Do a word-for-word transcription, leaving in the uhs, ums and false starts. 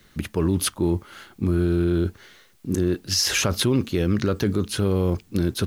być po ludzku, z szacunkiem dla tego, co, co